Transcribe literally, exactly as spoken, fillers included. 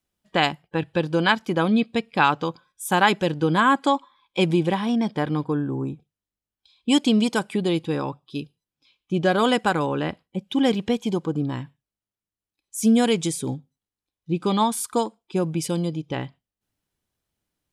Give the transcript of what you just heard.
te, per perdonarti da ogni peccato, sarai perdonato e vivrai in eterno con Lui. Io ti invito a chiudere i tuoi occhi. Ti darò le parole e tu le ripeti dopo di me. Signore Gesù, riconosco che ho bisogno di te.